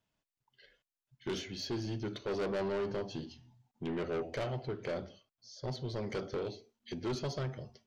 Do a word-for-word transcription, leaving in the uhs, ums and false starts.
Je suis saisi de trois amendements identiques, numéros quarante-quatre, cent soixante-quatorze et deux cent cinquante.